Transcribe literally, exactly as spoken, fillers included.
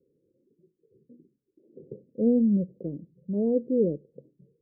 Умница, молодец.